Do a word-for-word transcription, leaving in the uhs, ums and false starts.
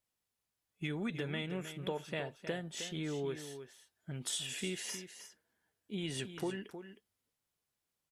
Yewwi-d amaynut ddurt iɛeddan s yiwet n tseffift i izewwel.